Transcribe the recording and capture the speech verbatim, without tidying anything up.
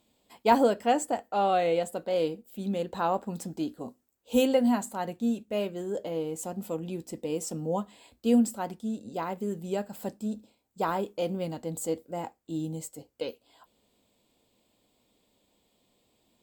Jeg hedder Christa, og jeg står bag female power punktum d k. Hele den her strategi bagved, sådan får du livet tilbage som mor, det er jo en strategi, jeg ved virker, fordi jeg anvender den selv hver eneste dag.